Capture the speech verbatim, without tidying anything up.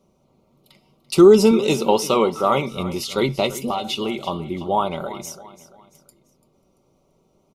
Tourism is also a growing industry based largely on the wineries.